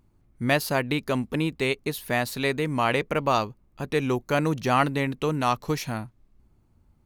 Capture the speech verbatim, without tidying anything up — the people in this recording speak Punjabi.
ਮੈਂ ਸਾਡੀ ਕੰਪਨੀ 'ਤੇ ਇਸ ਫੈਸਲੇ ਦੇ ਮਾੜੇ ਪ੍ਰਭਾਵ ਅਤੇ ਲੋਕਾਂ ਨੂੰ ਜਾਣ ਦੇਣ ਤੋਂ ਨਾਖੁਸ਼ ਹਾਂ।